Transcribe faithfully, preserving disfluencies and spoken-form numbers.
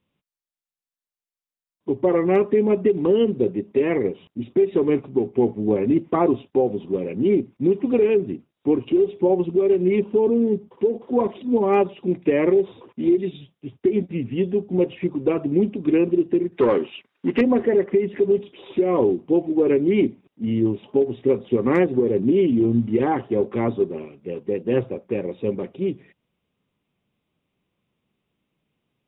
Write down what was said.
O Paraná tem uma demanda de terras, especialmente do povo guarani, para os povos guarani, muito grande, porque os povos guarani foram um pouco acimoados com terras e eles têm vivido com uma dificuldade muito grande de territórios. E tem uma característica muito especial: o povo guarani e os povos tradicionais guarani, e o Mbiá, que é o caso da, de, desta terra Sambaqui,